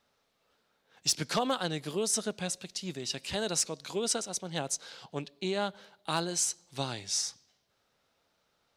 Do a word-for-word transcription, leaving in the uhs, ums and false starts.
Ich bekomme eine größere Perspektive. Ich erkenne, dass Gott größer ist als mein Herz und er alles weiß.